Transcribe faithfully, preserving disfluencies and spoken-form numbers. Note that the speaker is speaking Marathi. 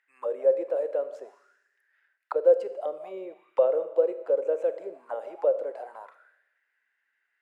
मर्यादित आहेत आमचे. कदाचित आम्ही पारंपरिक कर्जासाठी नाही पात्र ठरणार.